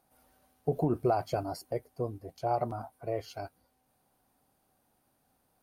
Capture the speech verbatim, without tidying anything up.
Okulplaĉan aspekton de ĉarma, freŝa